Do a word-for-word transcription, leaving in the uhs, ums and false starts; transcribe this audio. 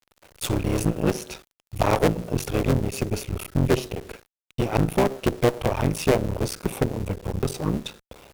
zu lesen ist: Warum ist regelmäßiges Lüften wichtig? Die Antwort gibt Doktor Hans-Jörn Riske vom Umweltbundesamt.